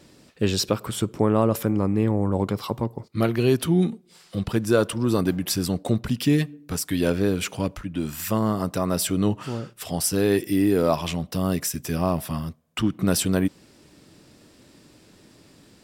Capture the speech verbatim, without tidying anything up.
Et j'espère que ce point-là, à la fin de l'année, on le regrettera pas, quoi. Malgré tout, on prédisait à Toulouse un début de saison compliqué parce qu'il y avait, je crois, plus de vingt internationaux ouais. français et euh, argentins, et cetera. Enfin, toutes nationalités.